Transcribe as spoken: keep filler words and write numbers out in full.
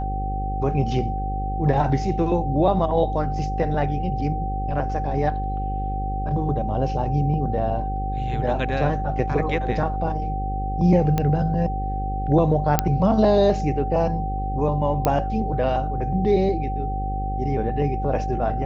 buat nge-gym. Udah habis itu gue mau konsisten lagi nge-gym, ngerasa kayak aduh udah males lagi nih, udah iya, udah nggak ada target udah ya? Capai. Iya bener banget. Gue mau cutting males gitu kan, gue mau bulking udah udah gede gitu. Jadi yaudah deh gitu, rest dulu aja.